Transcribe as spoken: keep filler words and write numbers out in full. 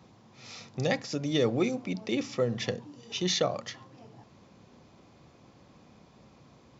Next year will be different, he thought.